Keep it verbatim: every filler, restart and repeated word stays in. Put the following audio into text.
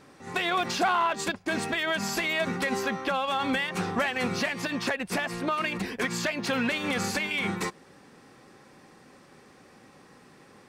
They were charged with conspiracy against the government. Ran in Jensen, traded testimony in exchange for leniency.